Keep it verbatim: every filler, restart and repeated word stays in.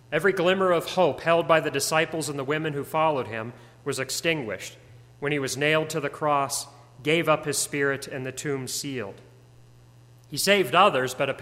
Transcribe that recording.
Every glimmer of hope held by the disciples and the women who followed him was extinguished when he was nailed to the cross, gave up his spirit, and the tomb sealed. He saved others, but